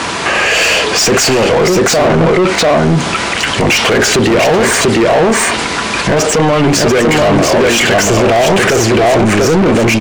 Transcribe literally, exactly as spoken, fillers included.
sechshundert Euro. sechshundert Euro zahlen. Und streckst du die auf, streckst du die auf. Erst einmal nimmst du den Kram, streckst das wieder auf, das wieder auf, wir sind und dann